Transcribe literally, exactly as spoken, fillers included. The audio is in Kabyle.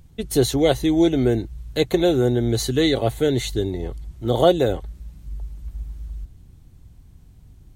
I d taswiɛt i welmen akken ad nemmeslay ɣef annect-nni, neɣ ala?